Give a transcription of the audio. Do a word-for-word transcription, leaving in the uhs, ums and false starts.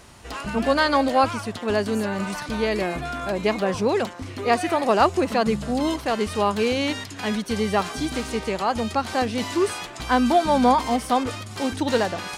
Donc on a un endroit qui se trouve à la zone industrielle euh, d'Herbajoul. Et à cet endroit-là, vous pouvez faire des cours, faire des soirées, inviter des artistes, et cetera. Donc partager tous un bon moment ensemble autour de la danse.